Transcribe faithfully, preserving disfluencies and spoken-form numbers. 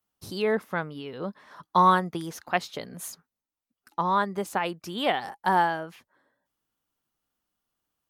hear from you on these questions, on this idea of